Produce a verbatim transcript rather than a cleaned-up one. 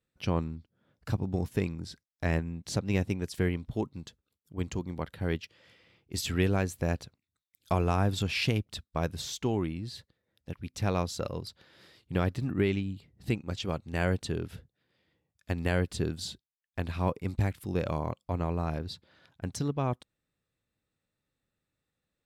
on a couple more things. And something I think that's very important when talking about courage is to realize that our lives are shaped by the stories that we tell ourselves. You know, I didn't really think much about narrative and narratives and how impactful they are on our lives until about